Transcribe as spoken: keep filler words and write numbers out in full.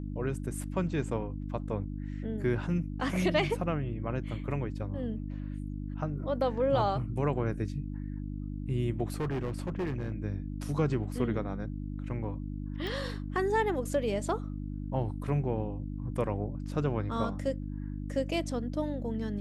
어렸을 때 스펀지에서 봤던 그 응. 한, 아, 한 그래? 사람이 말했던 그런 거 있잖아. 응. 한, 어, 나 아, 몰라. 뭐라고 해야 되지? 이 목소리로 소리를 내는데 두 가지 목소리가 응. 나는 그런 거, 한 살의 목소리에서? 어, 그런 거 하더라고. 아, 찾아보니까. 그, 그게 전통 공연이